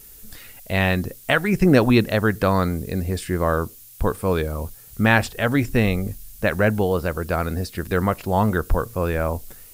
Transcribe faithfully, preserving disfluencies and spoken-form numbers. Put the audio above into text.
And everything that we had ever done in the history of our portfolio matched everything that Red Bull has ever done in the history of their much longer portfolio.